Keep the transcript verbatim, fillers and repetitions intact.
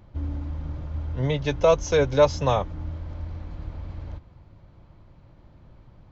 медитация для сна.